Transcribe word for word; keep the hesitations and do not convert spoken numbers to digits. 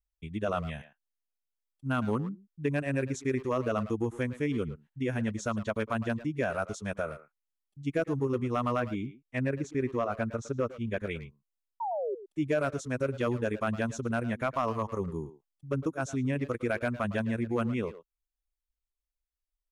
di dalamnya. Namun, dengan energi spiritual dalam tubuh Feng Feiyun, dia hanya bisa mencapai panjang tiga ratus meter. Jika tumbuh lebih lama lagi, energi spiritual akan tersedot hingga kering. tiga ratus meter jauh dari panjang sebenarnya kapal roh perunggu. Bentuk aslinya diperkirakan panjangnya ribuan mil.